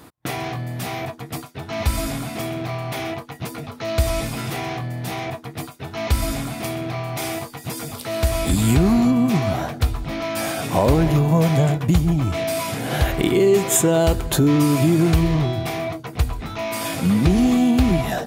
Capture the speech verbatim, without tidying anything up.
You, all you wanna be, it's up to you. Me,